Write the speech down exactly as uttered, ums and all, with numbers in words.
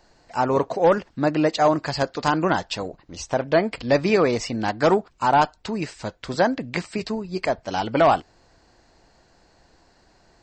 አሎርኮል መግለጫውን ከሰጡት አንዱ ናቸው። ሚስተር ደንግ ለቪኦኤ ሲናገሩ አራቱ ይፈቱ ዘንድ ግፊቱ ይቀጥላል ብለዋል።